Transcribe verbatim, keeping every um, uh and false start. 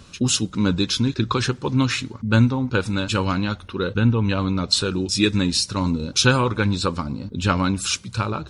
usług medycznych tylko się podnosiła. Będą pewne działania, które będą miały na celu z jednej strony przeorganizowanie działań w szpitalach,